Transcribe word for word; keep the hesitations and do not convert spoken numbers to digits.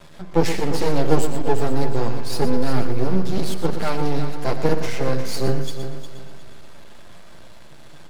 poświęcenia rozbudowanego seminarium i spotkanie katedrze z